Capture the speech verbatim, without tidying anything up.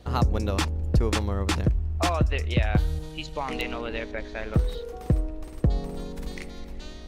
Hop window. Two of them are over there. Oh, there, yeah. He spawned in over there, Pex Silos.